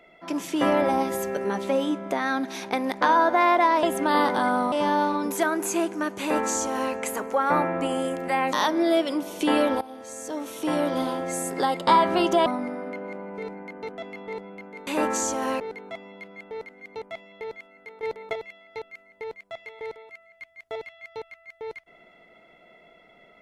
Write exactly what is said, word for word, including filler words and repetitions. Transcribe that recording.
And fearless with my faith down, and all that I is my own. Don't take my picture, cause I won't be there. I'm living fearless, so fearless, like every day. Picture.